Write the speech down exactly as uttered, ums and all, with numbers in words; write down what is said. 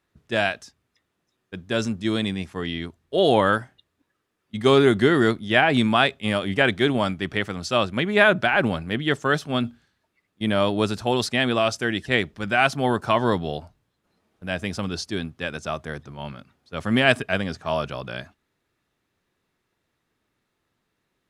debt that doesn't do anything for you, or you go to a guru. Yeah, you might, you know, you got a good one. They pay for themselves. Maybe you had a bad one. Maybe your first one, you know, was a total scam. You lost thirty K, but that's more recoverable than I think some of the student debt that's out there at the moment. So for me, I, th I think it's college all day.